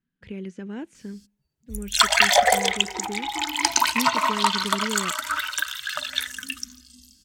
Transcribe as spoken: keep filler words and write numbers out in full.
реализоваться. Может быть, просто помогу себе. Ну, как я уже говорила,